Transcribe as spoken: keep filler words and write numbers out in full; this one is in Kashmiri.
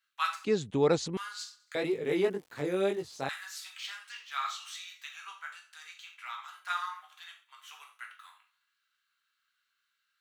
پتہٕ کِس دورَس منٛز کَرِ رےٚ یَن خیٲلی، ساینس فکشن تہٕ جاسوٗسی دٔلیٖلَو پٮ۪ٹھٕ تٲریخی ڈراماہَن تام مُختٔلِف منصوبَن پٮ۪ٹھ کٲم۔